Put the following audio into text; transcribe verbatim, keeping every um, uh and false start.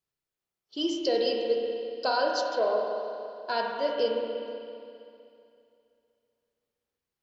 He studied with Karl Straube at the in